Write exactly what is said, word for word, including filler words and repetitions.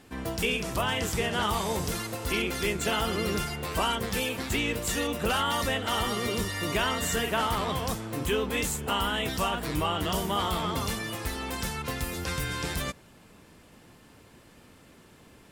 Ich weiß genau, ich bin dran, fang ich dir zu glauben an. Ganz egal, du bist einfach Mann, oh Mann.